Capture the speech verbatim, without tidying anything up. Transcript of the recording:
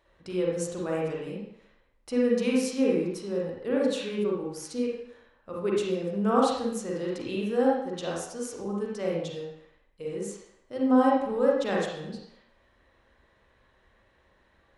dear Mister Waverley, to induce you to an irretrievable step of which you have not considered either the justice or the danger, is, in my poor judgment,